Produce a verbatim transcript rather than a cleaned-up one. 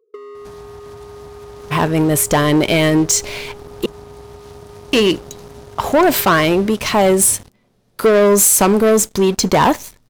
having this done, and it's horrifying because girls, some girls bleed to death